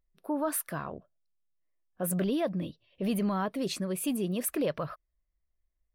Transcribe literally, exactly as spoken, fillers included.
в оскал. С бледной, видимо, от вечного сидения в склепах,